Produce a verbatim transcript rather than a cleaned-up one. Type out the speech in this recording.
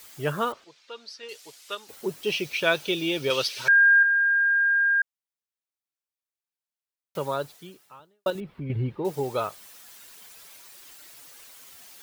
यहाँ उत्तम से उत्तम उच्च शिक्षा के लिए व्यवस्था समाज की आने वाली पीढ़ी को होगा।